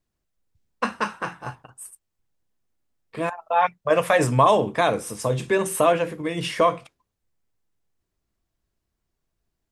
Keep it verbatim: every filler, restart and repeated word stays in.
Caraca, mas não faz mal? Cara, só só de pensar eu já fico meio em choque.